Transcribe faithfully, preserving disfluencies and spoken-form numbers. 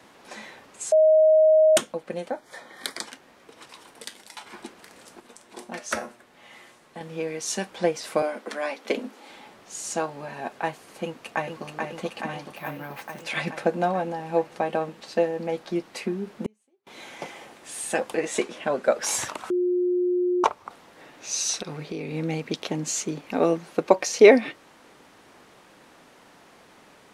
Let's open it up like so, and here is a place for writing. So uh, I think I will I take my camera off the tripod now, and I hope I don't uh, make you too dizzy. So let's see how it goes. So here you maybe can see all the box here.